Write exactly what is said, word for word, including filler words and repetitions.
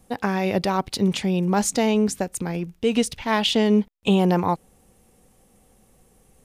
I adopt and train Mustangs. That's my biggest passion. And I'm also